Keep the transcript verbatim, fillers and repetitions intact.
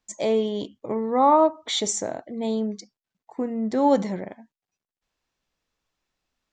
a Rakshasa named Kundodhara.